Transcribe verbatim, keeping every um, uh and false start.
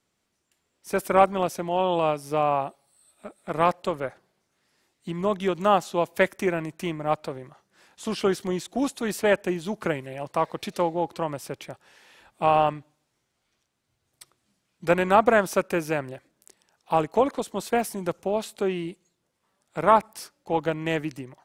Sestra Radmila se molila za ratove i mnogi od nas su afektirani tim ratovima. Slušali smo iskustvo iz sveta, iz Ukrajine, jel tako, čitavog ovog tromesečja. Um, da ne nabrajam sad te zemlje, ali koliko smo svesni da postoji rat koga ne vidimo.